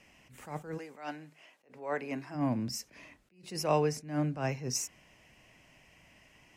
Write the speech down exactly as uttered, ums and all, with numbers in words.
properly run Edwardian homes. Beach is always known by his